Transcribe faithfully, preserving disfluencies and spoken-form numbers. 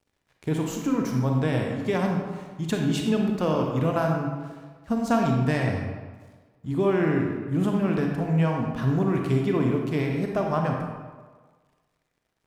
계속 수주를 준 건데 이게 한 이천이십 년부터 일어난 현상인데 이걸 윤석열 대통령 방문을 계기로 이렇게 했다고 하면